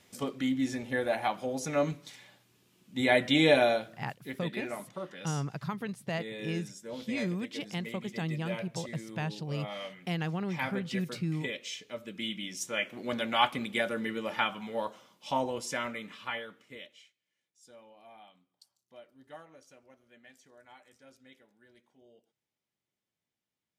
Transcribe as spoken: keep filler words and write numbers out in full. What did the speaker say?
Put B Bs in here that have holes in them. The idea, at if Focus, they did it on purpose, um, a conference that is, is huge and focused on young people to, especially. Um, and I want to encourage you to pitch of the B Bs, like when they're knocking together, maybe they'll have a more hollow sounding, higher pitch. So, um, but regardless of whether they meant to or not, it does make a really cool